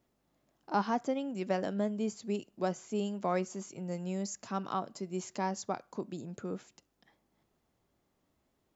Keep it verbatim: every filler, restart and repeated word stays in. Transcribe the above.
a heartening development this week was seeing voices in the news come out to discuss what could be improved